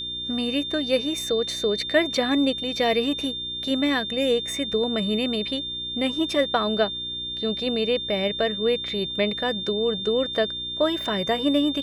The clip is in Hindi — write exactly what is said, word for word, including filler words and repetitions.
मेरी तो यही सोच सोचकर जान निकली जा रही थी कि मैं अगले एक से दो महीने में भी नहीं चल पाऊंगा, क्योंकि मेरे पैर पर हुए ट्रीटमेंट का दूर दूर तक कोई फायदा ही नहीं दिखा।